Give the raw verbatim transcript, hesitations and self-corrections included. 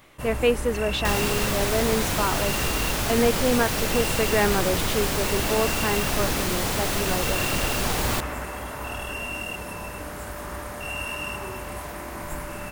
Their faces were shining, their linen spotless, and they came up to kiss their grandmother's cheek with an old-time courtliness that delighted her.